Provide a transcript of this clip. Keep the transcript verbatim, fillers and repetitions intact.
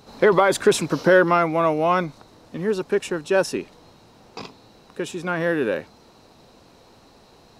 Hey everybody, it's Chris from Prepared Mind one oh one, and here's a picture of Jessie, because she's not here today.